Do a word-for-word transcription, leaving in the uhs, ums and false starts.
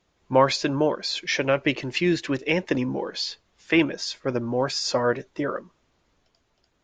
Marston Morse should not be confused with Anthony Morse, famous for the Morse-Sard theorem.